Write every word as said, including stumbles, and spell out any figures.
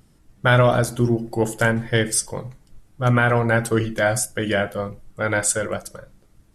مرا از دروغ گفتن حفظ کن و مرا نه تهی دست بگردان و نه ثروتمند.